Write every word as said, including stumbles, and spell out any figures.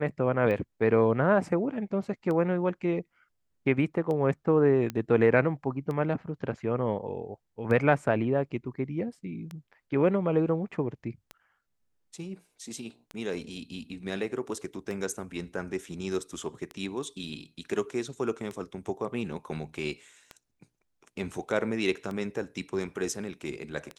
esto van a ver, pero nada segura, entonces qué bueno, igual que, que viste como esto de, de tolerar un poquito más la frustración o, o- o ver la salida que tú querías y qué bueno, me alegro mucho por ti. Sí, sí, sí. Mira, y, y- y me alegro pues que tú tengas también tan definidos tus objetivos y, y creo que eso fue lo que me faltó un poco a mí, ¿no? Como que enfocarme directamente al tipo de empresa en el que, en la que